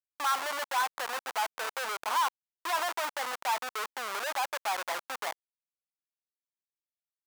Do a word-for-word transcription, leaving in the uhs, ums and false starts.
मामले में जांच करने की बात करते हुए कहा कि अगर कोई कर्मचारी दोषी मिलेगा तो कार्रवाई की जाए।